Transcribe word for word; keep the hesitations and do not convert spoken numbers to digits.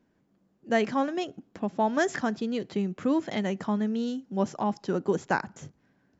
the economic performance continued to improve and the economy was off to a good start